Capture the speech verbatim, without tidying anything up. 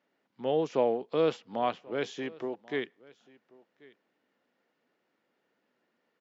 Most of us must reciprocate.